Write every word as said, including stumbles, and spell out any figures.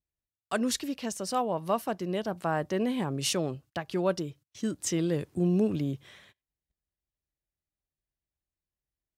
Og nu skal vi kaste os over, hvorfor det netop var denne her mission, der gjorde det hidtil umulige.